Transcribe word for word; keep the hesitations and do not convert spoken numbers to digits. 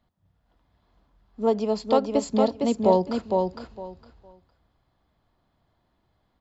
владивосток бессмертный полк